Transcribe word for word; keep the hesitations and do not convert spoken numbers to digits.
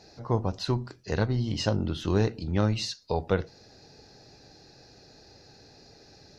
Horietako batzuk erabili izan duzue inoiz operatibo hau?